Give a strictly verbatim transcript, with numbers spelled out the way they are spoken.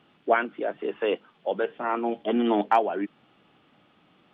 wanti ase say obesano eno no awari